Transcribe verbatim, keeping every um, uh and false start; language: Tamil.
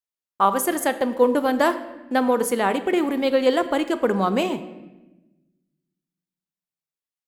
அவசர சட்டம் கொண்டு வந்தா நம்மோட சில அடிப்படை உரிமைகள் எல்லாம் பறிக்கப்படுமாமே.